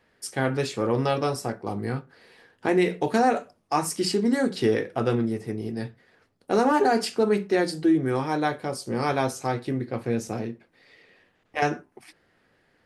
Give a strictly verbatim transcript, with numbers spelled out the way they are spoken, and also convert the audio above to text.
kız kardeş var. Onlardan saklanmıyor. Hani o kadar az kişi biliyor ki adamın yeteneğini. Adam hala açıklama ihtiyacı duymuyor. Hala kasmıyor. Hala sakin bir kafaya sahip. Yani